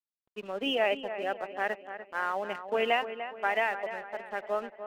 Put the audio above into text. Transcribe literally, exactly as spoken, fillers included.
último día, ella se va a pasar a una escuela para comenzar ya con